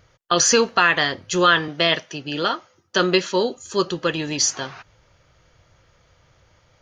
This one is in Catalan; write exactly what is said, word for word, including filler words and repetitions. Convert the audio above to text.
El seu pare Joan Bert i Vila també fou fotoperiodista.